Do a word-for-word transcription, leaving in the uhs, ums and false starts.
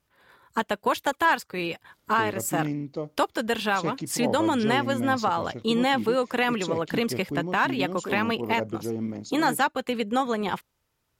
а також татарської А Ер Ес Ер. Тобто держава свідомо не визнавала і не виокремлювала кримських татар як окремий етнос. І на запити відновлення